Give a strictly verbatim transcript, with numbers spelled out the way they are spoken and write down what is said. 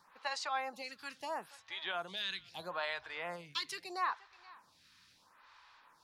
But that's who I am, Dana Cortez. D J Automatic. I go by Anthony A. I took a nap.